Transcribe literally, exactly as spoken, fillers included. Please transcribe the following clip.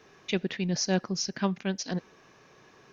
between a circle's circumference and